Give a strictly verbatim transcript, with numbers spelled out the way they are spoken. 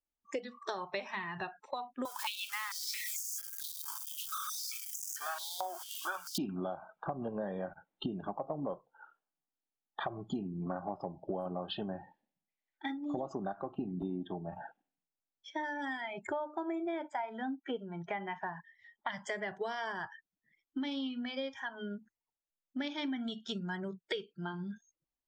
กระดึบต่อไปหาแบบพวกลูกไฮยีน่าแล้วเรื่องกลิ่นล่ะทำยังไงอ่ะกลิ่นเขาก็ต้องแบบทำกลิ่นมาพอสมควรเราใช่ไหมอันนี้เพราะว่าสุนัขก็กลิ่นดีถูกไหมใช่ก็ก็ไม่แน่ใจเรื่องกลิ่นเหมือนกันนะคะอาจจะแบบว่าไม่ไม่ได้ทำไม่ให้มันมีกลิ่นมนุษย์ติดมั้ง